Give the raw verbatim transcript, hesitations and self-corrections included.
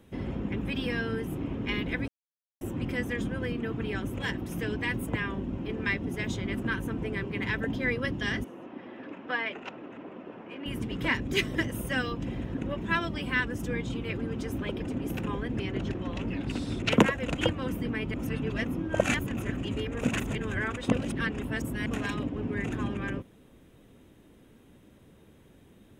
and videos and everything, because there's really nobody else left. So that's now in my possession. It's not something I'm going to ever carry with us, but it needs to be kept. So we'll probably have a storage unit. We would just like it to be small and manageable, yes, and have it be mostly my dad's new webs. Pull out when we're in Colorado.